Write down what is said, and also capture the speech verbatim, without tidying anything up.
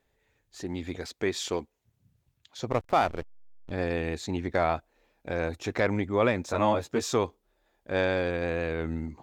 significa spesso sopraffare, eh, significa eh, cercare un'equivalenza, no? E spesso eh,